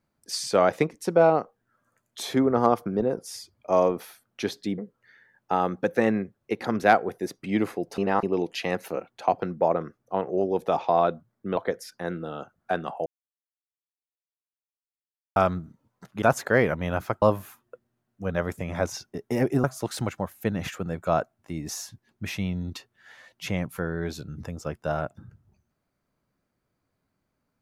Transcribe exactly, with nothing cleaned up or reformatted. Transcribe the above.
So I think it's about two and a half minutes of just deep. Um, but then it comes out with this beautiful teeny little chamfer, top and bottom, on all of the hard pockets and the and the hole. Um, yeah, that's great. I mean, I love when everything has it, it looks so much more finished when they've got these machined chamfers and things like that.